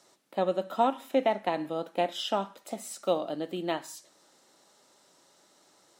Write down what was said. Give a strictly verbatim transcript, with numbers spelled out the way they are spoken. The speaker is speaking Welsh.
Cafodd y corff ei ddarganfod ger siop Tesco yn y dinas.